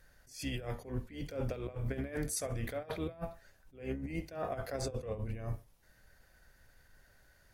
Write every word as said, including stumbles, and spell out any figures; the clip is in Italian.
Zia, colpita dall'avvenenza di Carla, la invita a casa propria.